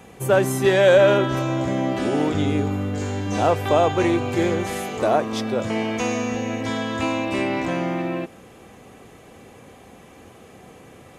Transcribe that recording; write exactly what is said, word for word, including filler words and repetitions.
Сосед, у них на фабрике стачка.